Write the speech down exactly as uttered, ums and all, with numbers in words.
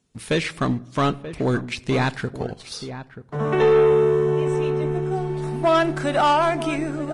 Fish from Front Porch Theatricals. Is he difficult? One could argue.